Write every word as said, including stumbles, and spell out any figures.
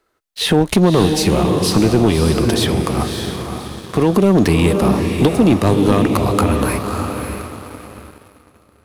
小規模なうちはそれでも良いのでしょうが、プログラムで言えばどこにバグがあるかわからない。